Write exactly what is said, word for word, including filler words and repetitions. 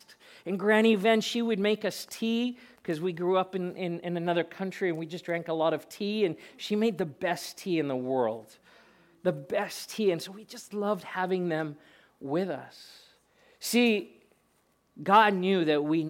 And Granny Ven, she would make us tea, because we grew up in, in, in another country and we just drank a lot of tea, and she made the best tea in the world. The best tea. And so we just loved having them with us. See, God knew that we